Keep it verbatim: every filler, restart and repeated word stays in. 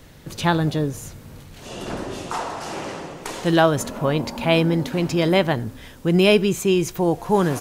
challenges. The lowest point came in twenty eleven, when the A B C's Four Corners